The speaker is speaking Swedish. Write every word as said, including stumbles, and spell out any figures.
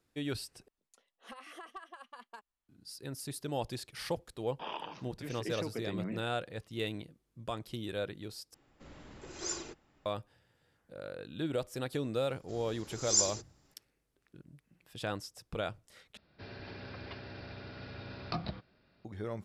just en systematisk chock då mot det finansiella systemet när ett gäng bankirer just har uh, lurat sina kunder och gjort sig själva förtjänst på det. Och hur de